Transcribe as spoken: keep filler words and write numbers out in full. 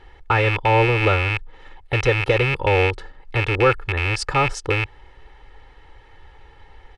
I am all alone, and am getting old, and workman is costly.